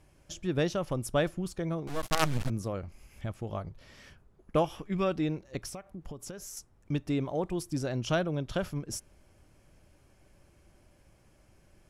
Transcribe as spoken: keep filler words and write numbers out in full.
Beispiel, welcher von zwei Fußgängern überfahren werden soll. Hervorragend. Doch über den exakten Prozess, mit dem Autos diese Entscheidungen treffen, ist